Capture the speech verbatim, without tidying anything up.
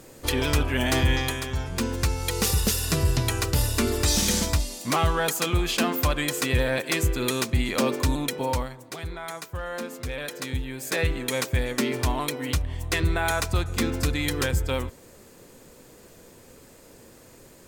children. My resolution for this year is to be a good boy. When I first met you, you said you were very hungry, and I took you to the restaurant.